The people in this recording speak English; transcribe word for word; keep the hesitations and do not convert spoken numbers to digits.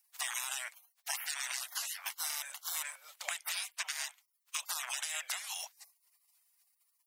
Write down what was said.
We talked about, okay, what do you do?